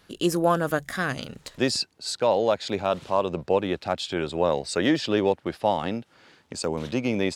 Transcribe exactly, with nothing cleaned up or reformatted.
is one of a kind. This skull actually had part of the body attached to it as well. So usually what we find is that when we're digging these